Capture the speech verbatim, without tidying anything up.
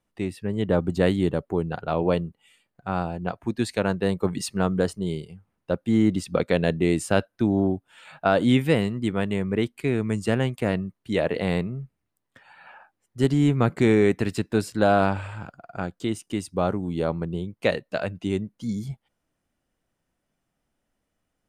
kita sebenarnya dah berjaya dah pun nak lawan, uh, nak putuskan rantaian covid sembilan belas ni. Tapi disebabkan ada satu uh, event di mana mereka menjalankan P R N, jadi maka tercetuslah uh, kes-kes baru yang meningkat tak henti-henti.